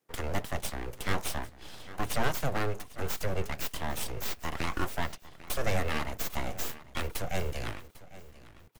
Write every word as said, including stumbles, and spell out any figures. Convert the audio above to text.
to Literature and Culture, which also went on student excursions that I offered to the United States and to India.